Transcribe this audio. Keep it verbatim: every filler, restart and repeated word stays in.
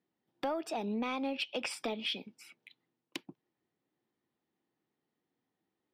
Build and manage extensions.